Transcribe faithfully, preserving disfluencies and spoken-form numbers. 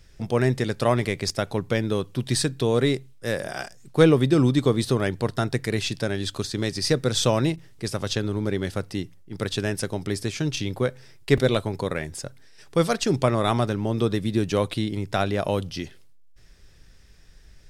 componenti elettroniche che sta colpendo tutti i settori, eh, quello videoludico ha visto una importante crescita negli scorsi mesi, sia per Sony, che sta facendo numeri mai fatti in precedenza con PlayStation cinque, che per la concorrenza. Puoi farci un panorama del mondo dei videogiochi in Italia oggi?